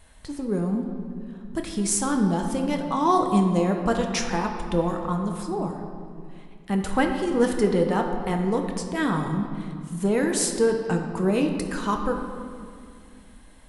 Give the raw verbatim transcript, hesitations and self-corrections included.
to the room, but he saw nothing at all in there but a trap door on the floor. And when he lifted it up and looked down, there stood a great copper